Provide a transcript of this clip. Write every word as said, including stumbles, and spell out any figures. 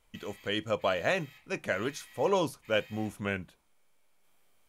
of paper by hand, the carriage follows that movement.